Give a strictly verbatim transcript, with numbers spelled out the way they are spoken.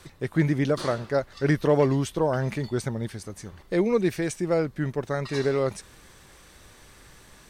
e quindi Villafranca ritrova lustro anche in queste manifestazioni. È uno dei festival più importanti a livello nazionale.